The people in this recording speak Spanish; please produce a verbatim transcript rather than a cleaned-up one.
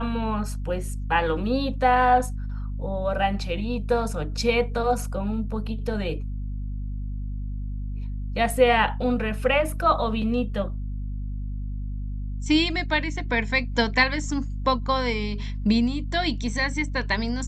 pues palomitas o rancheritos o chetos con un poquito de, ya sea un refresco o vinito. Sí, me parece perfecto. Tal vez un poco de vinito y quizás si hasta también nos